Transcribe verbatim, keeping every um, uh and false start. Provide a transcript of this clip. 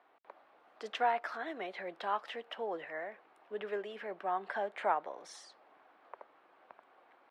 The dry climate, her doctor told her, would relieve her bronchial troubles.